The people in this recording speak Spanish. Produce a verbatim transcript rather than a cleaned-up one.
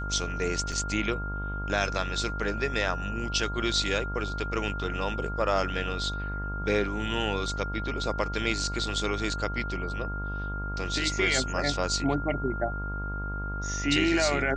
son de este estilo. La verdad me sorprende, me da mucha curiosidad y por eso te pregunto el nombre para al menos ver uno o dos capítulos. Aparte me dices que son solo seis capítulos, ¿no? Sí, Entonces, sí, es, pues más es fácil. muy cortica. Sí, Sí, sí, la sí. verdad